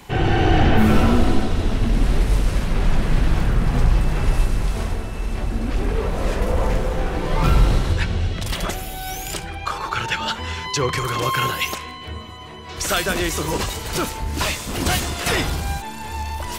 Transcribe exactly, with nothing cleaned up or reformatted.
ここからでは状況がわからない。最大へ急ごう。